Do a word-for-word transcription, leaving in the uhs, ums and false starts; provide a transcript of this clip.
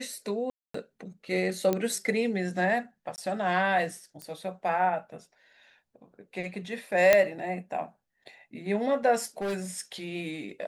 estuda, porque sobre os crimes, né, passionais, com sociopatas, o que que difere, né, e tal. E uma das coisas que